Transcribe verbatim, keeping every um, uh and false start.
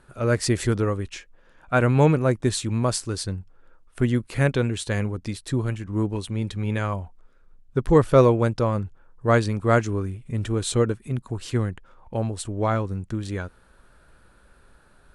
Alexei Fyodorovich, at a moment like this you must listen, for you can't understand what these two hundred rubles mean to me now." The poor fellow went on, rising gradually into a sort of incoherent, almost wild enthusiasm.